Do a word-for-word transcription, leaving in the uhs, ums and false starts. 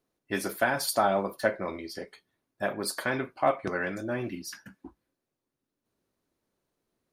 is a fast style of techno music that was kind of popular in the nineties.